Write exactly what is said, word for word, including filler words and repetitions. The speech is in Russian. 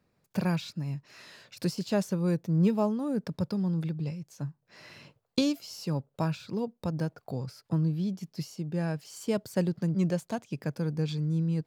страшные, что сейчас его это не волнует, а потом он влюбляется. И все пошло под откос. Он видит у себя все абсолютно недостатки, которые даже не имеют